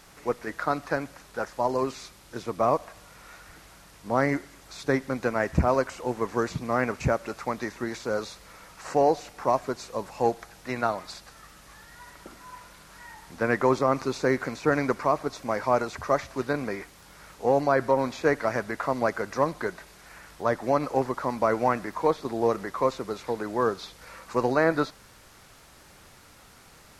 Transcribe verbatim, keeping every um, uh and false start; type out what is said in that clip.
what the content that follows is about. My statement in italics over verse nine of chapter twenty-three says, false prophets of hope denounced. Then it goes on to say, concerning the prophets, my heart is crushed within me. All my bones shake. I have become like a drunkard, like one overcome by wine, because of the Lord and because of his holy words. For the land is